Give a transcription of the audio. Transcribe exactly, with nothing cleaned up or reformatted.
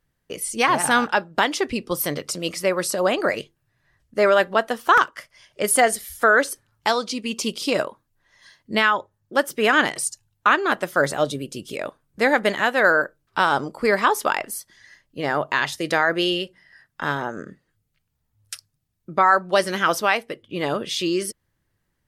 Yeah, yeah, some a bunch of people sent it to me because they were so angry. They were like, what the fuck? It says first L G B T Q. Now, let's be honest. I'm not the first L G B T Q. There have been other um, queer housewives. You know, Ashley Darby. Um, Barb wasn't a housewife, but, you know, she's